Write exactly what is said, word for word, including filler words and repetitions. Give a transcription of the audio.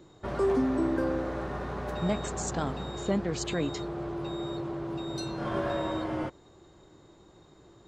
Next stop, Center Street.